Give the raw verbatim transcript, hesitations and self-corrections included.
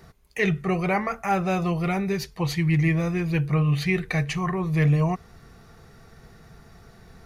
El programa ha dado grandes posibilidades de producir cachorros de león.